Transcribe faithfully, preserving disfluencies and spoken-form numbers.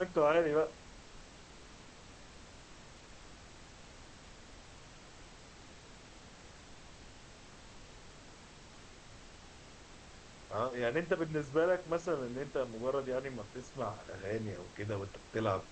شكله عادي بقى. اه يعني انت بالنسبة لك مثلا ان انت مجرد يعني ما بتسمع اغاني او كده وانت بتلعب